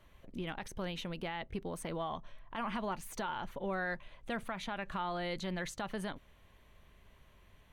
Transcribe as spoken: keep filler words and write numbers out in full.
you know, explanation we get, people will say, well, I don't have a lot of stuff, or they're fresh out of college and their stuff isn't